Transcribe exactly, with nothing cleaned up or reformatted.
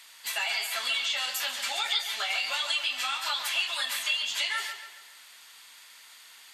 As Celine showed some gorgeous leg while leaving Rockwell table and stage dinner